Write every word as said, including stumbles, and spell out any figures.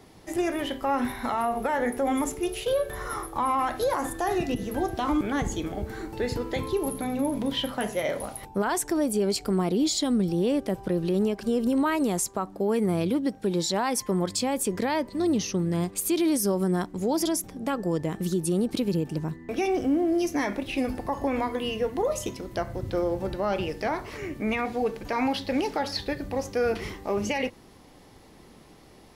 Рыжика в Габертово москвичи и оставили его там на зиму. То есть вот такие вот у него бывшие хозяева. Ласковая девочка Мариша млеет от проявления к ней внимания. Спокойная, любит полежать, помурчать, играет, но не шумная. Стерилизована, возраст до года, в еде непривередлива. Я не, не знаю причину, по какой могли ее бросить вот так вот во дворе, да, вот, потому что мне кажется, что это просто взяли